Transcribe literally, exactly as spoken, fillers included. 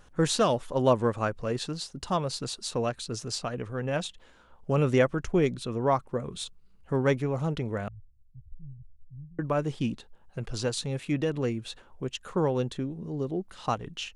Herself a lover of high places, the Thomisus selects as the site of her nest one of the upper twigs of the rock rose, her regular hunting ground, by the heat and possessing a few dead leaves which curl into a little cottage.